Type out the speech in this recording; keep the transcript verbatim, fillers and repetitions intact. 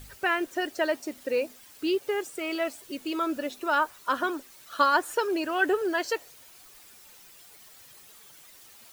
पैन्थर् चलच्चित्रे Peter sellers इतीमं दृष्ट्वा अहं हासं निरोढुं न शक्